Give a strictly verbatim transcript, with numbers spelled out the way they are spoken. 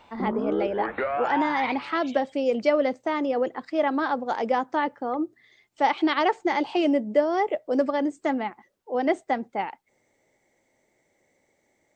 هذه الليلة. وأنا يعني حابة في الجولة الثانية والأخيرة ما أبغى أقاطعكم، فإحنا عرفنا الحين الدور ونبغى نستمع ونستمتع.